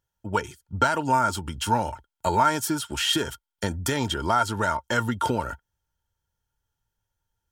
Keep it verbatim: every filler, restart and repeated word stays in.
Wait, battle lines will be drawn, alliances will shift, and danger lies around every corner.